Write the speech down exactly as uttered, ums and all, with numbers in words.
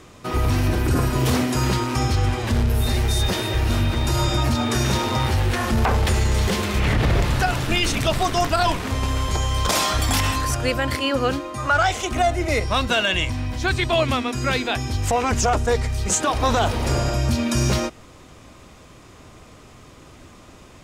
Dal pris i goffo dod lawr! Sgrifen chi yw hwn? Mae rai chi gredu fi! Pan ddylen ni? Sut i bod mam yn breifat? Ffôn o'r traffic, i stopo fe!